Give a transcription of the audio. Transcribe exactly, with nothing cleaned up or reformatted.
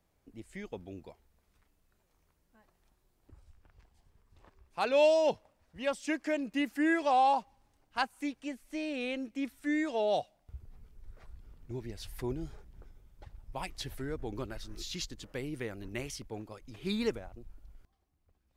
De fyrer bunker. Nej. Hallo! Vi har søgt de fyrer! Har ikke set de fyrer! Nu har vi altså fundet vej til førerbunkeren, altså den sidste tilbageværende nazibunker i hele verden.